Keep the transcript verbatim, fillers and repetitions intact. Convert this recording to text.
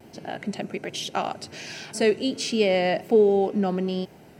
uh, contemporary British art. So each year, four nominees